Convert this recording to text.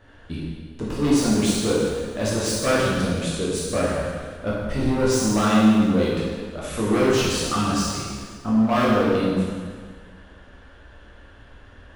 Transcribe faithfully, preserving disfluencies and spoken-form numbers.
The police understood, as the Spartans understood Sparta, a pitiless lying weight, a ferocious honesty, a marveling